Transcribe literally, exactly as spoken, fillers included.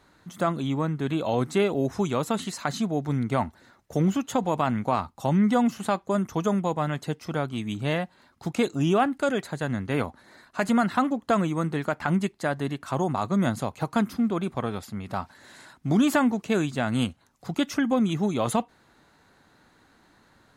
민주당 의원들이 어제 오후 여섯 시 사십오 분경 공수처 법안과 검경 수사권 조정 법안을 제출하기 위해 국회 의원가를 찾았는데요. 하지만 한국당 의원들과 당직자들이 가로막으면서 격한 충돌이 벌어졌습니다. 문희상 국회의장이 국회 출범 이후 여섯